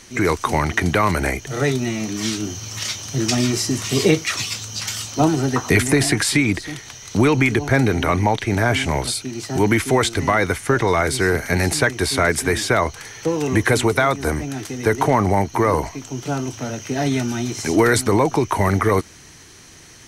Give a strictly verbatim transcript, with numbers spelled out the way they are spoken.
Industrial corn can dominate. If they succeed, we'll be dependent on multinationals. We'll be forced to buy the fertilizer and insecticides they sell, because without them, their corn won't grow. Whereas the local corn grows